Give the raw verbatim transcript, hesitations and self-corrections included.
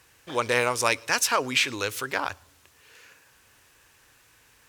one day and I was like, that's how we should live for God.